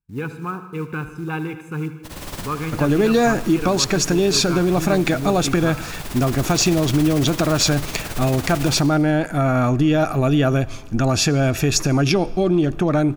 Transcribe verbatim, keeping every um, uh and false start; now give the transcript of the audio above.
Collabella i pels castellers de Vilafranca a l'espera del que facin els Minyons a Terrassa el cap de setmana, el dia, a la diada de la seva festa major, on hi actuaran